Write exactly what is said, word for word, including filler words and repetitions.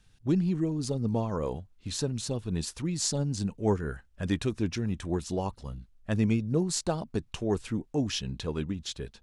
When he rose on the morrow, he set himself and his three sons in order, and they took their journey towards Lochlin, and they made no stop but tore through ocean till they reached it.